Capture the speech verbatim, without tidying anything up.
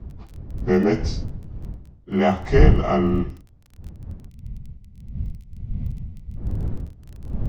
באמת להקל על